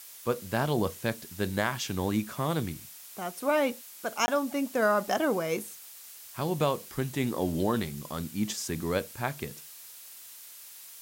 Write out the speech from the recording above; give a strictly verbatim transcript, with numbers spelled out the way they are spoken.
But that'll affect the national economy. That's right, but I don't think there are better ways. How about printing a warning on each cigarette packet?